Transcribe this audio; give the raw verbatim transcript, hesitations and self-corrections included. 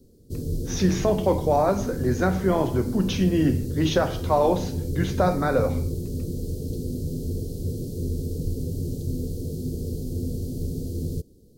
S'ils s'entrecroisent, les influences de Puccini, Richard Strauss, Gustav Mahler.